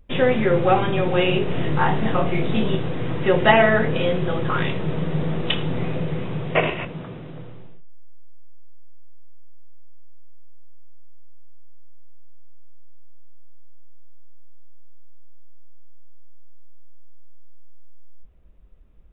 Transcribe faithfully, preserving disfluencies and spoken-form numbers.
Sure you're well on your way uh, to help your kitty feel better in no time.